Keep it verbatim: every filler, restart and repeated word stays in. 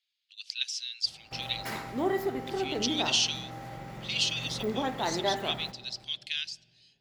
with lessons from Judaism. 노래 소리 If you 틀어도 enjoy 됩니다. the show, please show your support 공부할 거 by 아니라서. subscribing to this podcast